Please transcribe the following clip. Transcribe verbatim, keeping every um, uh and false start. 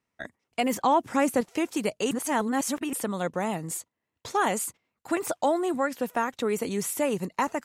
and is all priced at fifty to eighty percent less than similar brands. Plus, Quince only works with factories that use safe and ethical